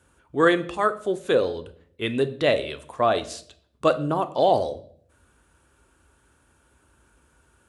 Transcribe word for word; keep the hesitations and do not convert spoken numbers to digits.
were in part fulfilled in the day of Christ, but not all.